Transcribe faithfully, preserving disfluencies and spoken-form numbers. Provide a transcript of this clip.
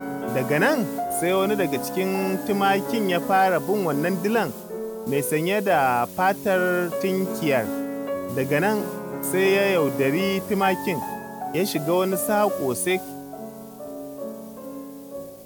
Daga nan sai wani daga cikin tumakin ya fara bin wannan dilan mai sanye da fatar tunkiyar. Daga nan sai ya yaudari tumakin, ya shiga wani saƙo sai